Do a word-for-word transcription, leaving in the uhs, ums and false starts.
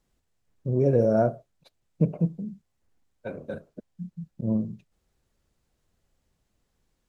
Không biết được. Ừ.